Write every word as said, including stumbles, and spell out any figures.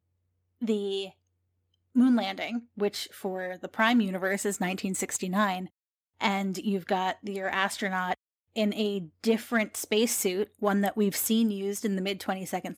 the moon landing, which for the Prime universe is nineteen sixty-nine, and you've got your astronaut in a different spacesuit, one that we've seen used in the mid twenty-second